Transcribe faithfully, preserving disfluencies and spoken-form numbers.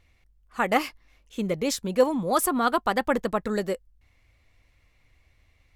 அட, இந்த டிஷ் மிகவும் மோசமாக பதப்படுத்தப்பட்டுள்ளது.